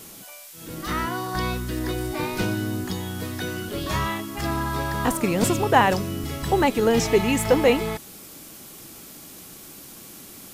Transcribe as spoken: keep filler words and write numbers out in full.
As crianças mudaram. O McLanche Feliz também.